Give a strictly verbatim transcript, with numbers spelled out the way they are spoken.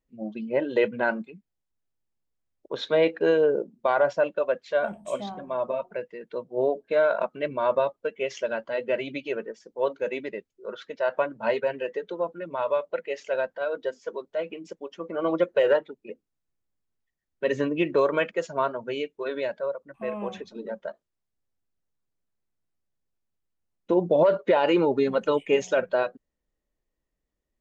Movie है Lebanon की। उसमें एक बारह साल का बच्चा और अच्छा। उसके माँ बाप रहते हैं, तो वो क्या अपने माँ बाप पे केस लगाता है गरीबी की वजह से, बहुत गरीबी रहती है और उसके चार पांच भाई बहन रहते हैं, तो वो अपने माँ बाप पर केस लगाता है और जज से बोलता है कि इनसे पूछो कि इन्होंने मुझे पैदा क्यों किया, मेरी जिंदगी डोरमेट के समान हो गई है, कोई भी आता है और अपने पैर पोछ के हम्म। चले जाता है। तो बहुत प्यारी मूवी है, मतलब वो केस अच्छा। लड़ता है।